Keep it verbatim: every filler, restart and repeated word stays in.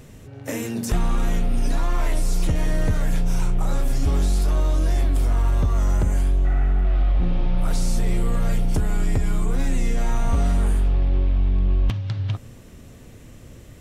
And I'm not scared of your stolen power. I see right through you, idiot.